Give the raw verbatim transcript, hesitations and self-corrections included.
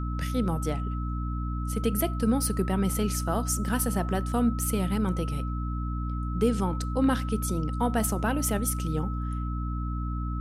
primordial. C'est exactement ce que permet Salesforce grâce à sa plateforme C R M intégrée. Des ventes au marketing en passant par le service client,